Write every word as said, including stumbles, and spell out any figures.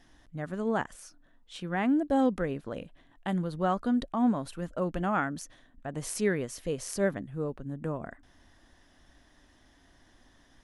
Nevertheless, she rang the bell bravely, and was welcomed almost with open arms by the serious-faced servant who opened the door.